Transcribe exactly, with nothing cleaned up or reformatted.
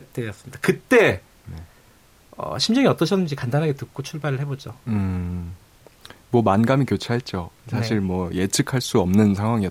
때였습니다. 그때 네. 어, 심정이 어떠셨는지 간단하게 듣고 출발을 해보죠. 음, 뭐 만감이 교차했죠. 사실 네. 뭐 예측할 수 없는 상황이었던